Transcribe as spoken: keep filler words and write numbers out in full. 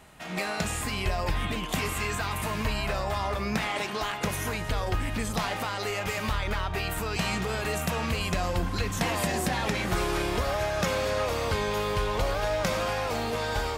Gonna see though, them kisses are for me though, automatic like a free throw. This life I live, it might not be for you, but it's for me though. Let's roll. This is how we roll.